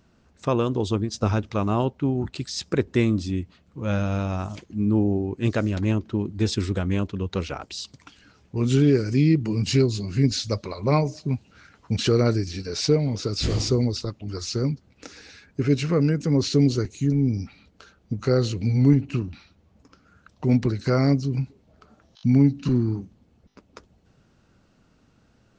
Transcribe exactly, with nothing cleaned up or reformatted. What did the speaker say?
falando aos ouvintes da Rádio Planalto o que, que se pretende uh, no encaminhamento desse julgamento, doutor Jabs. Bom dia, Ari. Bom dia aos ouvintes da Planalto, funcionário de direção, uma satisfação nós estar conversando. Efetivamente, nós estamos aqui num, num caso muito complicado, muito